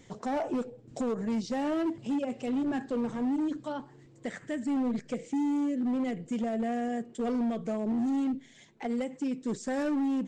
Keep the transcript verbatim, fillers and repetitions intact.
دقائق الرجال هي كلمة عميقة تختزن الكثير من الدلالات والمضامين التي تساوي